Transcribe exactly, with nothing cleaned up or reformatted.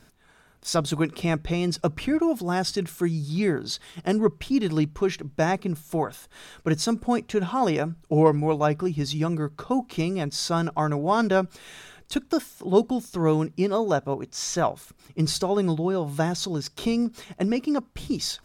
Subsequent campaigns appear to have lasted for years and repeatedly pushed back and forth, but at some point Tudhaliya, or more likely his younger co-king and son Arnawanda, took the th- local throne in Aleppo itself, installing a loyal vassal as king and making a peace